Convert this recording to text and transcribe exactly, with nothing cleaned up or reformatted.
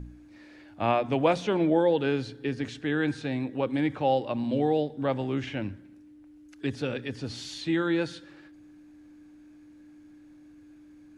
Uh, the Western world is is experiencing what many call a moral revolution. It's a it's a serious